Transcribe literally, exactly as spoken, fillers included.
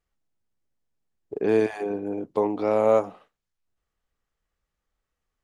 Eh, ponga